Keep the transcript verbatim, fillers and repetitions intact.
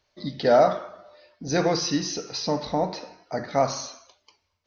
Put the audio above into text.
Icare, zéro six, cent trente à Grasse